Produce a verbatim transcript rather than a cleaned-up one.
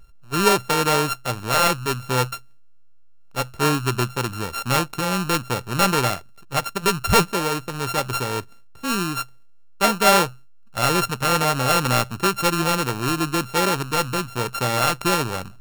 real photos of live Bigfoot that prove that Bigfoot exists. No killing Bigfoot. Remember that. That's the big takeaway from this episode. Please, don't go, I listen to Paranormal Almanac, and Kurt said he wanted a really good photo of a dead Bigfoot, so I killed one.